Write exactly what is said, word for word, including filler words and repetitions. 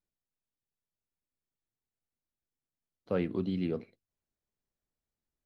طيب قولي لي يلا.